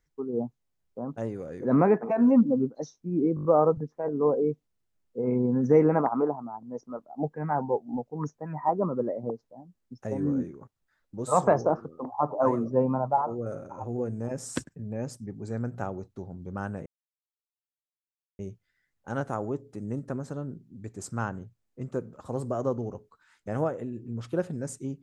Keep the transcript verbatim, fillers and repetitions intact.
تقول ايه، فاهم؟ ايوه ايوه. لما اجي اتكلم ما بيبقاش فيه ايه بقى ردة فعل اللي هو ايه، إيه زي اللي انا بعملها مع الناس. ما ببقى ممكن انا ب- بكون مستني حاجه ما بلاقيهاش، فاهم؟ ايوه مستني ايوه. بص رافع هو، سقف الطموحات قوي ايوه، زي ما انا بعمل هو مع هو الدنيا. الناس الناس بيبقوا زي ما انت عودتهم. بمعنى ايه؟ انا اتعودت ان انت مثلا بتسمعني، انت خلاص بقى ده دورك. يعني هو المشكله في الناس ايه؟